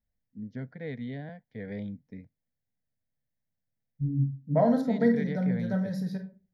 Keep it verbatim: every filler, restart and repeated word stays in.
Yo creería que veinte. Mm, Vámonos con Sí, yo veinte. Yo creería que también, yo también veinte. estoy,